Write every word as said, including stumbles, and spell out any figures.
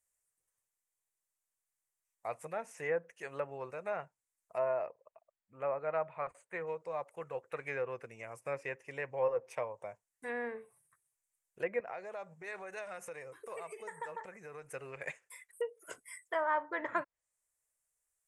हंसना सेहत के मतलब बोलते हैं ना, अ, मतलब अगर आप हंसते हो तो आपको डॉक्टर की जरूरत नहीं है, हंसना सेहत के लिए बहुत अच्छा होता है। हम्म। लेकिन अगर आप बेवजह हंस रहे हो तो आपको डॉक्टर की जरूरत जरूर है। तब आपको